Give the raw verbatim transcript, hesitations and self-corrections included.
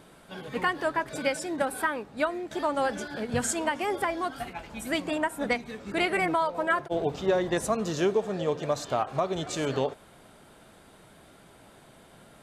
関東各地で震度さん、よん規模の余震が現在も続いていますので、くれぐれもこの後沖合でさんじじゅうごふんに起きましたマグニチュード